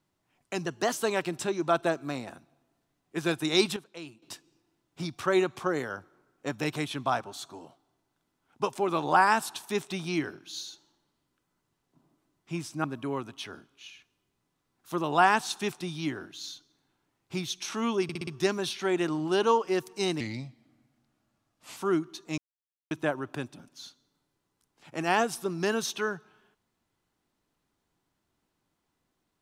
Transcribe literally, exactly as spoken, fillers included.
And the best thing I can tell you about that man is that at the age of eight, he prayed a prayer at Vacation Bible School. But for the last fifty years, he's knocked on the door of the church. For the last fifty years, he's truly demonstrated little, if any, fruit in with that repentance. And as the minister